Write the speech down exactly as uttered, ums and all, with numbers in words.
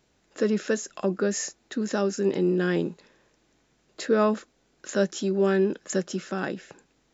thirty First August two thousand and nine twelve thirty one thirty five